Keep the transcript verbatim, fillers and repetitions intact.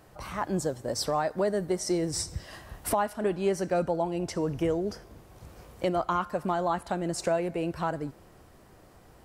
patterns of this, right? Whether this is five hundred years ago belonging to a guild, in the arc of my lifetime in Australia being part of a